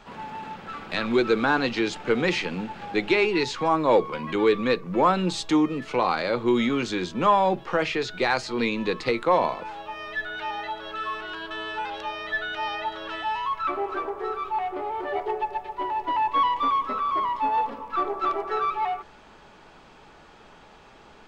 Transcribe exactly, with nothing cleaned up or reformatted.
And with the manager's permission, the gate is swung open to admit one student flyer who uses no precious gasoline to take off.